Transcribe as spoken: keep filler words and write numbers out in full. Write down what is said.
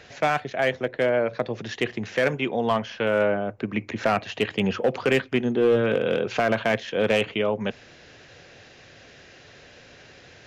De vraag is eigenlijk, uh, het gaat over de stichting Ferm, die onlangs uh, publiek-private stichting is opgericht binnen de uh, veiligheidsregio met